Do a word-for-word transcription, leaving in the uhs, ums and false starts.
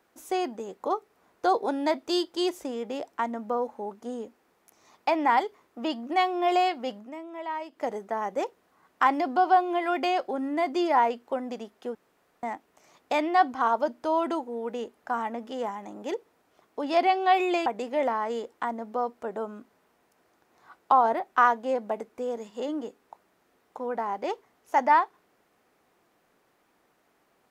से देखो तो उन्नति की सीढ़ी അനുഭവ് होगी. എന്നാൽ വിഘ്നങ്ങളെ വിഘ്നങ്ങളായി കരുതാതെ അനുഭവങ്ങളുടെ ഉന്നതിയായിക്കൊണ്ടിരിക്കുക എന്ന ഭാവത്തോടുകൂടി കാണുകയാണെങ്കിൽ ഉയരങ്ങളിലെ പടികളായി അനുഭവപ്പെടും. और आगे बढ़ते रहेंगे. കൂടാതെ സദാ